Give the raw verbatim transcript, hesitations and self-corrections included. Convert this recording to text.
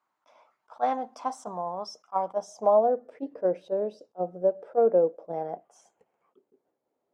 Planetesimals are the smaller precursors of the protoplanets.